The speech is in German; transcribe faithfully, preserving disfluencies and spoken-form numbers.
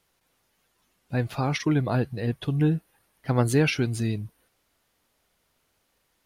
Beim Fahrstuhl im alten Elbtunnel kann man sehr schön sehen.